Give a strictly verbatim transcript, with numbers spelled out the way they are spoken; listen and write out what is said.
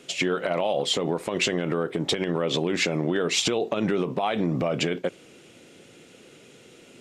year at all. So we're functioning under a continuing resolution. We are still under the Biden budget.